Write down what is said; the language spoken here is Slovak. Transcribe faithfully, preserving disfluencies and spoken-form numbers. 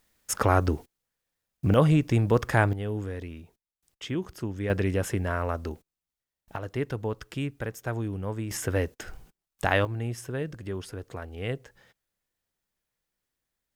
z kladu. Mnohí tým bodkám neuverí, či ju chcú vyjadriť asi náladu. Ale tieto bodky predstavujú nový svet. Tajomný svet, kde už svetla niet,